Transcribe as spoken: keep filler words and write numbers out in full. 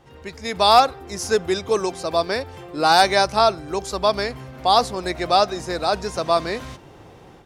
पिछली बार इस बिल को लोकसभा में लाया गया था। लोकसभा में पास होने के बाद इसे राज्यसभा में